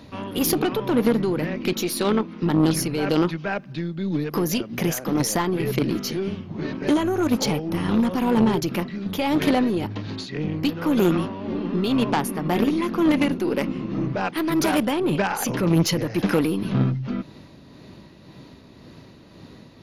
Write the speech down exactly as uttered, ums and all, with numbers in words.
E soprattutto le verdure, che ci sono ma non si vedono. Così crescono sani e felici. La loro ricetta ha una parola magica, che è anche la mia. Piccolini, mini pasta Barilla con le verdure. A mangiare bene si comincia da piccolini.